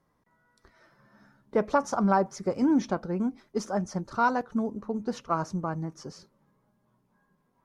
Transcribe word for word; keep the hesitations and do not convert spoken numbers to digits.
Der Platz am Leipziger Innenstadtring ist ein zentraler Knotenpunkt des Straßenbahnnetzes.